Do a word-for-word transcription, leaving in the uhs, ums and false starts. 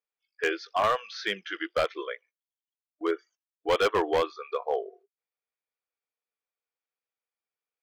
His arms seemed to be battling with whatever was in the hole.